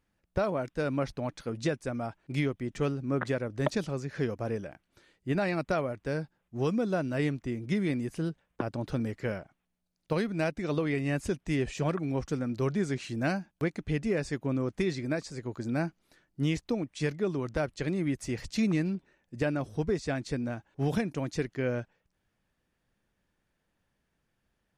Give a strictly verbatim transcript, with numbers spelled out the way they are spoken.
Tawarta Mashton Jet Zama, Gio Petrol, Mobjar of Denchel Hio Barilla. Yinayang Tawarta, Womela Naimti, Givian Yitzil, Tatonton Maker. Toib Nati Alo Yansil T. Shorgum of them Dordizina, Wikipedia Secono, Tej Nachikokizna, Niston Chergel or Dab Chernivitsi, Chinin, Jana Hobe Shanchena, Wuhan Choncherka.